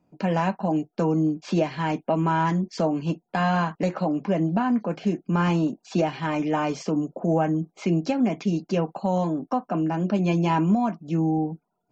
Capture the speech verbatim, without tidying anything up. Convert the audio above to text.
พละของตนเสียหายประมาณสองเฮกตาร์และของเพื่อนบ้านก็ถูกไหม้เสียหายหลายสมควรซึ่งเจ้าหน้าที่เกี่ยวข้องก็กำลังพยายามมอดอยู่